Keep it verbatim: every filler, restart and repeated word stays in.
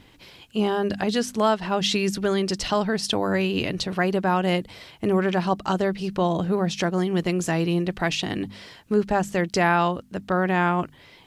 And I just love how she's willing to tell her story and to write about it in order to help other people who are struggling with anxiety and depression move past their doubt, the burnout,